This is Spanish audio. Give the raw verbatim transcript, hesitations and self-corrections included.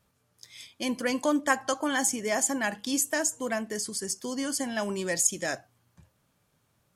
Entró en contacto con las ideas anarquistas durante sus estudios en la universidad.